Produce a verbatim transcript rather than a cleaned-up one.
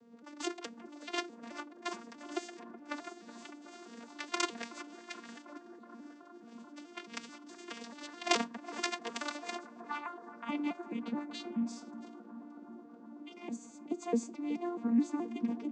Introductions. Yes, it's just three over something.